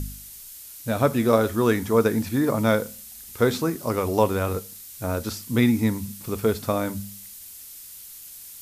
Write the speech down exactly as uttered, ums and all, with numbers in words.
Now, I hope you guys really enjoyed that interview. I know personally I got a lot out of it, uh, just meeting him for the first time.